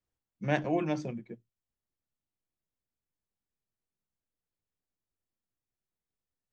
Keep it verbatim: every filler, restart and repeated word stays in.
ما قول مثلا بكده.